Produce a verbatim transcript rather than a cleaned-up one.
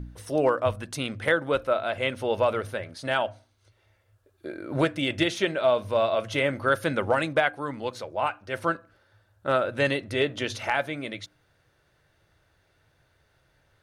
floor of the team, paired with a, a handful of other things. Now, with the addition of uh, of J M Griffin, the running back room looks a lot different uh, than it did just having an ex-